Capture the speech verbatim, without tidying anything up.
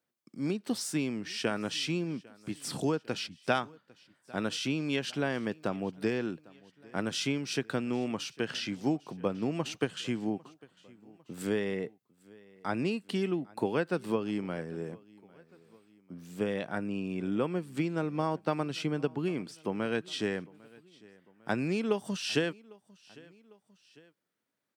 מיתוסים שאנשים פיצחו את השיטה, אנשים יש להם את המודל, אנשים שקנו משפך שיווק, בנו משפך שיווק, ואני כאילו קורא את הדברים האלה, ואני לא מבין על מה אותם אנשים מדברים. זאת אומרת שאני לא חושב